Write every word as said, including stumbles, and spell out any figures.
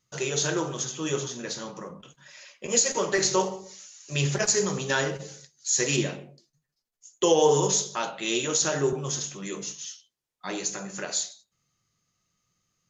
aquellos alumnos estudiosos ingresaron pronto. En ese contexto, mi frase nominal sería todos aquellos alumnos estudiosos. Ahí está mi frase.